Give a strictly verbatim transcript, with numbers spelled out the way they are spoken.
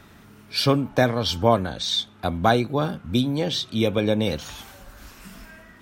Són terres bones, amb aigua, vinyes i avellaners.